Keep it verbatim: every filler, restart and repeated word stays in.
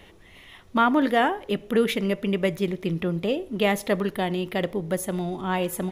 మామూలుగా ఎప్పుడూ శనగపిండి బజ్జీలు తింటుంటే గ్యాస్ ట్రబుల్ కానీ కడుపు ఉబ్బసము ఆయాసము